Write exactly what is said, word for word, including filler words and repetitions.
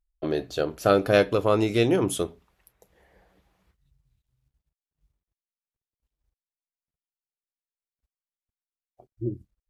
edeceğim. Sen kayakla falan ilgileniyor musun?